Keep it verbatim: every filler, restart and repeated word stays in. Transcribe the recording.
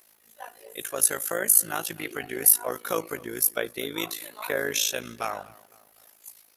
It was her first not to be produced or co-produced by David Kershenbaum.